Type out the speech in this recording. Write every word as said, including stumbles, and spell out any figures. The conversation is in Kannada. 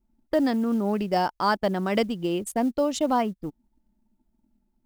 ಆತನನ್ನು ನೋಡಿದ ಆತನ ಮಡದಿಗೆ ಸಂತೋಷವಾಯಿತು.